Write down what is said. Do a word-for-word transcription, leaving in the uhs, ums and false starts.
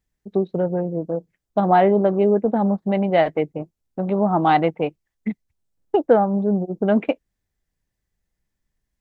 दूसरों को ही दे दो। तो हमारे जो लगे हुए थे तो हम उसमें नहीं जाते थे क्योंकि वो हमारे थे। तो हम जो दूसरों के।